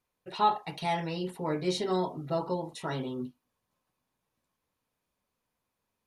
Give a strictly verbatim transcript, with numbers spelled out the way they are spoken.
Pop Academy for additional vocal training.